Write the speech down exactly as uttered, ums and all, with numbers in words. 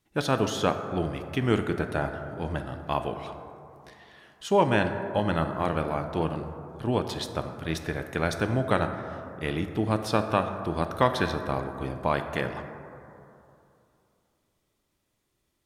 Ja sadussa luumikki myrkytetään omenan avulla. Suomeen omenan arvellaan tuodun Ruotsista ristiretkeläisten mukana, eli tuhatsata–tuhatkaksisataalukujen paikkeilla.